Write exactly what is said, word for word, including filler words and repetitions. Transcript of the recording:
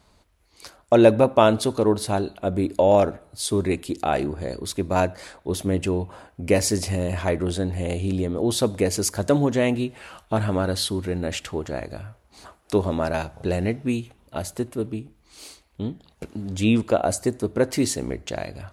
اور لگ بھگ پانچ سو کروڑ سال ابھی اور سوریہ کی آیو ہے. اس کے بعد اس میں جو گیسز ہیں، ہائیڈروجن ہے، ہیلیم ہے، وہ سب گیسز ختم ہو جائیں گی اور ہمارا سوریہ نشٹ ہو جائے گا. تو ہمارا پلینٹ بھی، استتو بھی، جیو کا استتو پرتھوی سے مٹ جائے گا.